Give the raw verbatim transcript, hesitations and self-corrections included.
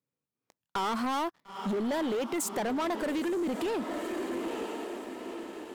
ஆஹா, எல்லா லேட்டஸ்ட் தரமான கருவிகளும் இருக்கே.